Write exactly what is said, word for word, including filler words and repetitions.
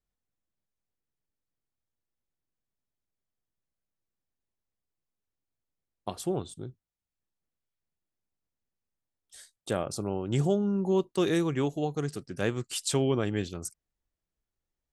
あ、そうなんですね。じゃあ、その、日本語と英語両方わかる人ってだいぶ貴重なイメージなんですけ